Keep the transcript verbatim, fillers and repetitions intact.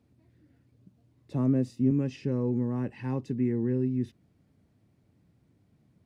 Thomas, you must show Marat how to be a really useful